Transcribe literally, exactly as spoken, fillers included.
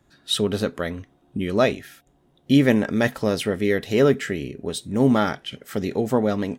so does it bring new life. Even Mikla's revered Haligtree was no match for the overwhelming